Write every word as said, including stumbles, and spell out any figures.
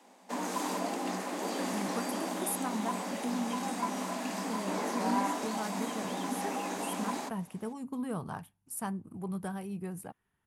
kısmında bugün ne kadar kullanmış belki de uyguluyorlar. Sen bunu daha iyi gözlem.